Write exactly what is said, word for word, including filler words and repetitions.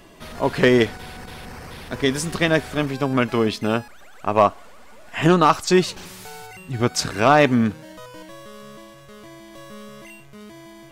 Okay. Okay, diesen Trainer kämpfe ich nochmal durch, ne? Aber einundachtzig? Übertreiben.